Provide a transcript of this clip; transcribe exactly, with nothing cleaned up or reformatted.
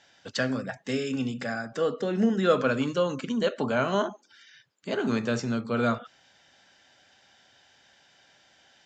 los changos de las técnicas, todo, todo el mundo iba para Tintón. Qué linda época, ¿no? Mirá lo que me está haciendo acordar.